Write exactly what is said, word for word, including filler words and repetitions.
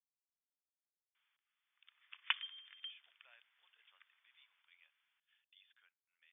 In Schwung bleiben und etwas in Bewegung bringen. Dies könnten